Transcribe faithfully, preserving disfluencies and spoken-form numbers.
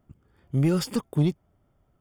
مےٚ ٲس نہٕ کُنہِ